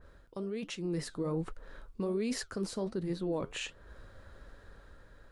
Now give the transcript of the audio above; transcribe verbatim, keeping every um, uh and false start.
On reaching this grove, Maurice consulted his watch.